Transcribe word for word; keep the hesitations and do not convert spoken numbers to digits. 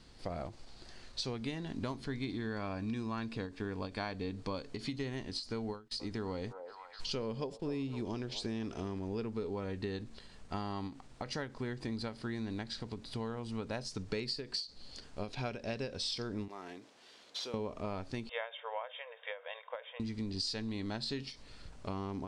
file. So again, don't forget your uh, new line character like I did, but if you didn't, it still works either way. So hopefully you understand um, a little bit what I did. Um, I'll try to clear things up for you in the next couple of tutorials, but that's the basics of how to edit a certain line. So uh, thank you guys for watching. If you have any questions, you can just send me a message. Um,